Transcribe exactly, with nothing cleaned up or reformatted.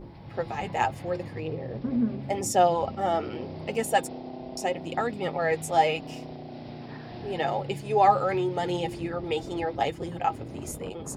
provide that for the creator. Mm-hmm. And so um, I guess that's side of the argument where it's like, you know, if you are earning money, if you're making your livelihood off of these things,